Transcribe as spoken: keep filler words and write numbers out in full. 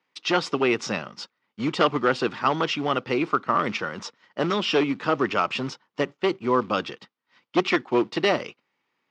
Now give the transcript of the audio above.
just the way it sounds. You tell Progressive how much you want to pay for car insurance, and they'll show you coverage options that fit your budget. Get your quote today